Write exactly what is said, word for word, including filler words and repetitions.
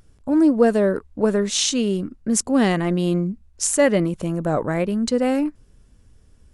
Only whether, whether she, Miss Gwen, I mean, said anything about writing today?